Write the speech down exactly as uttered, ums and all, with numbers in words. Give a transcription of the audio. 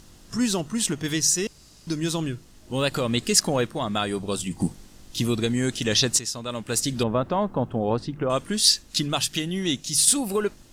plus en plus le P V C de mieux en mieux. Bon d'accord, mais qu'est-ce qu'on répond à Mario Bros du coup? Qu'il vaudrait mieux qu'il achète ses sandales en plastique dans vingt ans quand on recyclera plus? Qu'il marche pieds nus et qu'il s'ouvre le